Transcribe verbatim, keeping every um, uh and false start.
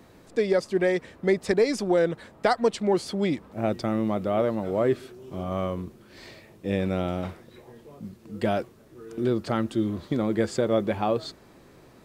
After yesterday made today's win that much more sweet. I had time with my daughter and my wife, um, and uh, got a little time to, you know, get set out of the house.